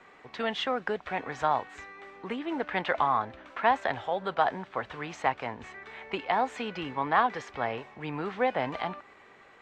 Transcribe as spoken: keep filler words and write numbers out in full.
To ensure good print results. Leaving the printer on, press and hold the button for three seconds. The L C D will now display Remove Ribbon and